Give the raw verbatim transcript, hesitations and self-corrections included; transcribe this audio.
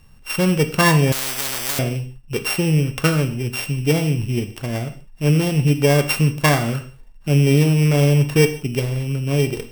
Simba Kongwa went away, but soon returned with some game he had caught, and then he brought some fire, and the young man cooked the game and ate it.